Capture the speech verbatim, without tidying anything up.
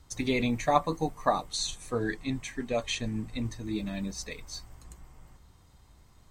Investigating tropical crops for introduction into the United States.